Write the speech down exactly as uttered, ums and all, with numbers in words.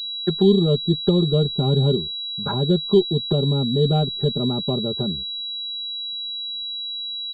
जयपुर र चित्तौडगढ शहरहरू भारतको उत्तरमा मेवाड क्षेत्रमा पर्दछन्।